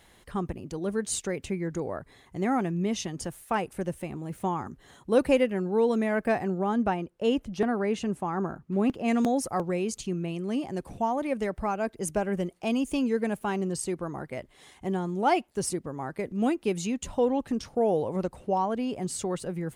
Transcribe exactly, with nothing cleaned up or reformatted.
company delivered straight to your door, and they're on a mission to fight for the family farm. Located in rural America and run by an eighth generation farmer, Moink animals are raised humanely, and the quality of their product is better than anything you're going to find in the supermarket. And unlike the supermarket, Moink gives you total control over the quality and source of your